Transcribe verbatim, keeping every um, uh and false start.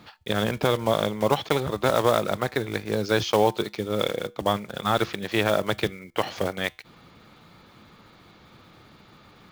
يعني انت لما لما رحت الغردقه بقى، الاماكن اللي هي زي الشواطئ كده، طبعا انا عارف ان فيها اماكن تحفه هناك.